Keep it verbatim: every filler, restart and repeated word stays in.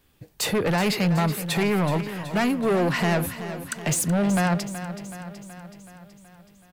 two, an eighteen-month two-year-old, they will have a small amount